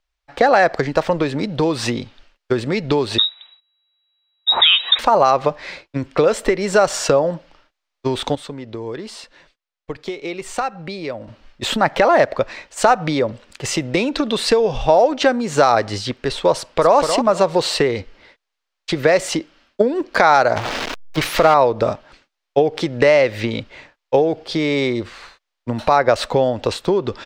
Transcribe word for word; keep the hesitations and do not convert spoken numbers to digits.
naquela época, a gente tá falando dois mil e doze. dois mil e doze. Falava em clusterização dos consumidores, porque eles sabiam, isso naquela época, sabiam que se dentro do seu hall de amizades, de pessoas próximas a você, tivesse um cara que frauda, ou que deve, ou que não paga as contas, tudo,